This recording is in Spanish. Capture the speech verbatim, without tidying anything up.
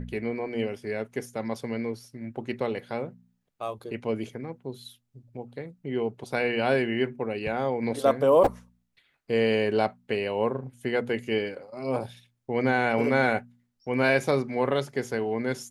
aquí en una universidad que está más o menos un poquito alejada. Ah, ok. Y pues dije, no, pues, ok. Digo, pues ha de, ha de vivir por allá o no ¿Y la sé. peor? Eh, la peor, fíjate que ah, una, una, una de esas morras que según es